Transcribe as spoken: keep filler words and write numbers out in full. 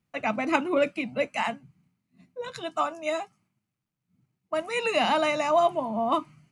จะกลับไปทำธุรกิจด้วยกันแล้วคือตอนเนี้ยมันไม่เหลืออะไรแล้วอะหมอ